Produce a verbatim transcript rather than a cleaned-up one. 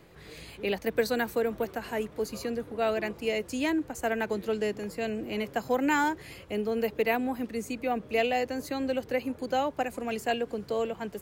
Eh, las tres personas fueron puestas a disposición del Juzgado de Garantía de Chillán, pasaron a control de detención en esta jornada, en donde esperamos en principio ampliar la detención de los tres imputados para formalizarlos con todos los antecedentes.